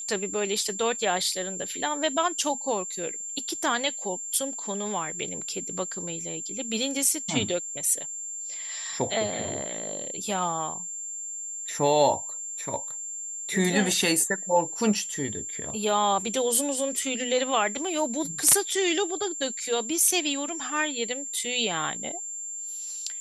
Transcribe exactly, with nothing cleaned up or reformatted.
tabii böyle işte dört yaşlarında falan ve ben çok korkuyorum. İki tane korktuğum konu var benim kedi bakımı ile ilgili. Birincisi tüy Hı, dökmesi. çok döküyor olur. Ee, ya Çok, çok. Tüylü bir ve şeyse korkunç tüy döküyor. ya bir de uzun uzun tüylüleri var değil mi? Yo bu kısa tüylü bu da döküyor. Bir seviyorum her yerim tüy yani.